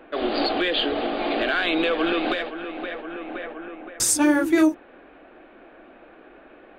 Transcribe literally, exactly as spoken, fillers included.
It was special, and I ain't never looked back. Serve you.